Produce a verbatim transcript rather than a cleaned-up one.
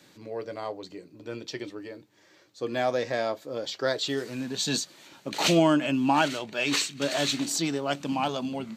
more than I was getting, than the chickens were getting. So now they have a scratch here, and this is a corn and Milo base. But as you can see, they like the Milo more